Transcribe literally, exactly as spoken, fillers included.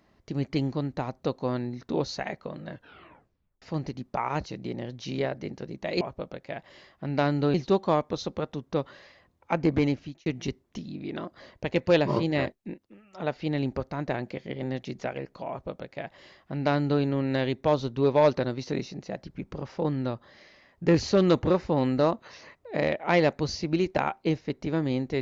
ti mette in contatto con il tuo second, fonte di pace, di energia dentro di te, proprio perché andando il tuo corpo soprattutto ha dei benefici oggettivi, no? Perché poi alla Ok. fine, alla fine l'importante è anche rienergizzare il corpo, perché andando in un riposo due volte, hanno visto gli scienziati, più profondo del sonno profondo, eh, hai la possibilità effettivamente